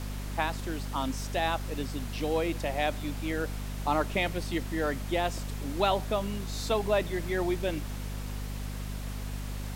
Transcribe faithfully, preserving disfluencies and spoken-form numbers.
pastors on staff, it is a joy to have you here on our campus. If you're a guest, welcome. So glad you're here. We've been